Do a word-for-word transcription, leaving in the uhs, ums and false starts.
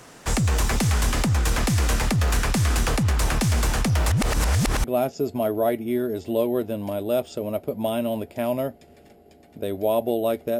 Glasses, my right ear is lower than my left, so when I put mine on the counter, they wobble like that.